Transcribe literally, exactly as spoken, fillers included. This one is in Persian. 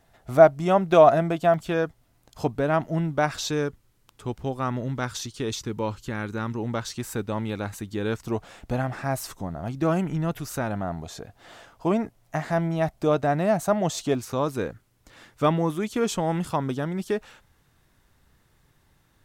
و بیام دائم بگم که خب برم اون بخش توپقم و اون بخشی که اشتباه کردم رو، اون بخشی که صدام یه لحظه گرفت رو برم حذف کنم. اگه دائم اینا تو سر من باشه، خب این اهمیت دادنه اصلا مشکل سازه. و موضوعی که به شما میخوام بگم اینه که